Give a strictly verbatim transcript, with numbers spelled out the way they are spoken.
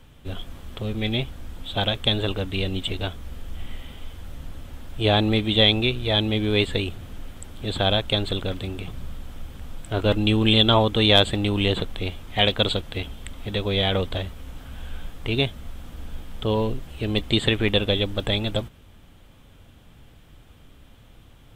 तो मैंने सारा कैंसिल कर दिया नीचे का। यान में भी जाएंगे, यान में भी वैसा ही ये सारा कैंसिल कर देंगे। अगर न्यू लेना हो तो यहाँ से न्यू ले सकते हैं, ऐड कर सकते हैं। ये देखो ये ऐड होता है, ठीक है। तो ये मैं तीसरे फीडर का जब बताएंगे तब